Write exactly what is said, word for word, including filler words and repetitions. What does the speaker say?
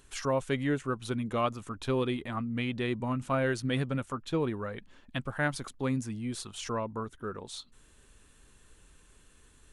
Straw figures representing gods of fertility on May Day bonfires may have been a fertility rite, and perhaps explains the use of straw birth girdles.